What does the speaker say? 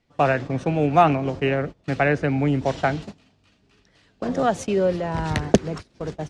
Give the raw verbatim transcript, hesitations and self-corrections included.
para el consumo humano, lo que me parece muy importante. ¿Cuánto ha sido la, la exportación